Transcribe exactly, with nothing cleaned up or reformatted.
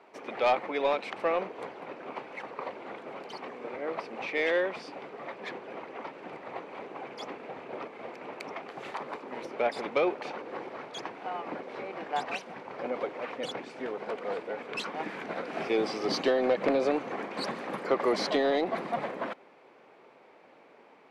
It's the dock we launched from. Over there with some chairs. Here's the back of the boat. Um, shaded that way. I know, but I can't really steer with Coco right there. Yeah. See, this is the steering mechanism. Coco steering.